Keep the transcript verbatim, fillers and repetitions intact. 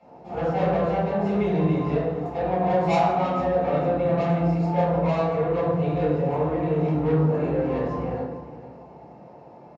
जैसे कंसल्टेंसी भी ले लीजिए, एम बहुत सारा काम છે ઘણી અમારી સિસ્ટમ ડેવલપ થઈ ગઈ છે, ઓલરેડી એની ગ્રોથ કરી રહ્યા છીએ।